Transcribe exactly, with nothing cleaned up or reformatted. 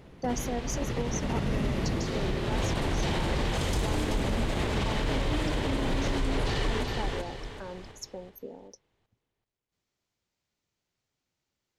Their services also operate to the West Coast, Confederate, and Springfield.